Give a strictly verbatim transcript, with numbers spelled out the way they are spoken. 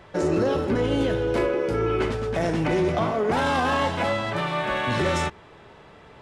Left me, and they are right. Yes.